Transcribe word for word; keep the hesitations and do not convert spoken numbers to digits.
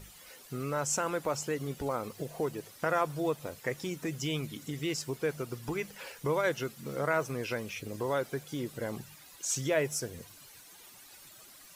На самый последний план уходит работа, какие-то деньги и весь вот этот быт. Бывают же разные женщины, бывают такие прям с яйцами.